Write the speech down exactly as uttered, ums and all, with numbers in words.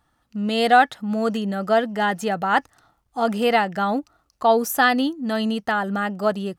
मेरठ, मोदीनगर, गाजियाबाद, अघेरा गाउँ, कौसानी, नैनीतालमा गरिएको